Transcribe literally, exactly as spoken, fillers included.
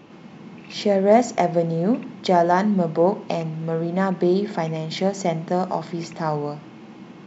Sheares Avenue Jalan Merbok and Marina Bay Financial Centre Office Tower